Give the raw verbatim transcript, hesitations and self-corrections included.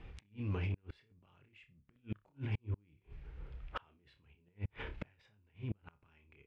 تین مہینوں سے بارش بالکل نہیں ہوئی، ہم اس مہینے پیسہ نہیں بنا پائیں گے۔